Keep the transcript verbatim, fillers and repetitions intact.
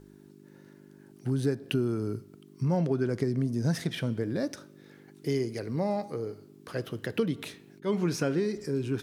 Vous êtes euh, membre de l'Académie des inscriptions et belles-lettres et également euh, prêtre catholique. Comme vous le savez, je